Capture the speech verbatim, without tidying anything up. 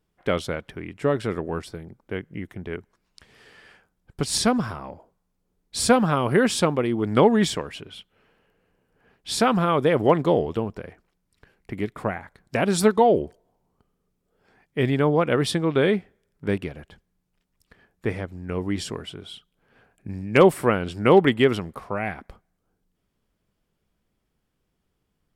does that to you. Drugs are the worst thing that you can do. But somehow, somehow, here's somebody with no resources. Somehow they have one goal, don't they? To get crack. That is their goal. And you know what? Every single day, they get it. They have no resources. No friends. Nobody gives them crap.